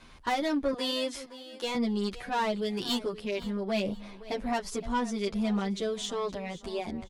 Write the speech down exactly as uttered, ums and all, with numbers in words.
I don't believe Ganymede cried when the eagle carried him away, and perhaps deposited him on Joe's shoulder at the end.